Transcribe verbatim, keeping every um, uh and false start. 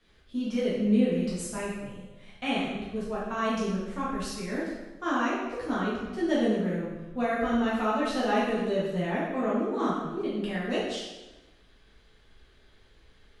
He did it merely to spite me, and, with what I deem a proper spirit, I declined to live in the room, whereupon my father said I could live there or on the lawn, he didn't care which.